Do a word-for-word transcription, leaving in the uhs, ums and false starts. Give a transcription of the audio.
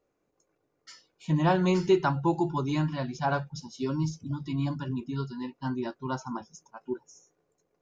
Generalmente tampoco podían realizar acusaciones y no tenían permitido tener candidaturas a magistraturas.